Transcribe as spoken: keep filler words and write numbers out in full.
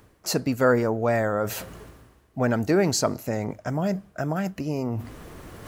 To be very aware of when I'm doing something, am I, am I being